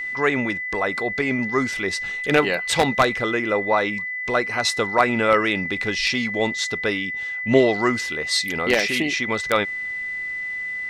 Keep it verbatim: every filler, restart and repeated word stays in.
agreeing with Blake or being ruthless in a yeah. Tom Baker Leela way. Blake has to rein her in because she wants to be more ruthless. You know, yeah, she, she she wants to go in.